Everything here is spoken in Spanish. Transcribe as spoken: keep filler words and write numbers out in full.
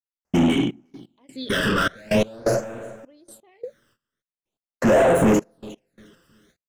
Y así, las marcas freestyle. Claro,